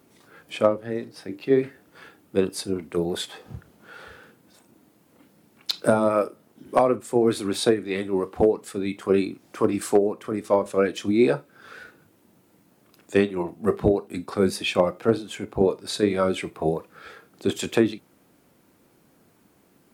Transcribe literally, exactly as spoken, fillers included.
Show of hands, thank you. Minutes are endorsed. Uh, item four is to receive the annual report for the twenty twenty-four twenty-five financial year. The annual report includes the Shire President's report, the C E O's report, the strategic